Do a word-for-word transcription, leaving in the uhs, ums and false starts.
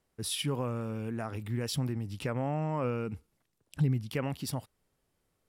sur euh, la régulation des médicaments, euh, les médicaments qui sont